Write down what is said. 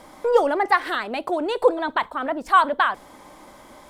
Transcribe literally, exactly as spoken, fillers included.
อยู่แล้วมันจะหายไหมคุณนี่คุณกำลังปัดความรับผิดชอบหรือเปล่า